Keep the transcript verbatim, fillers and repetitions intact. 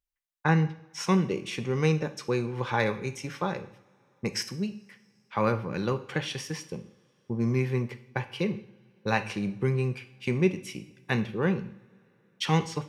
And Sunday should remain that way with a high of eighty-five. Next week, however, a low pressure system will be moving back in, likely bringing humidity and rain. Chance of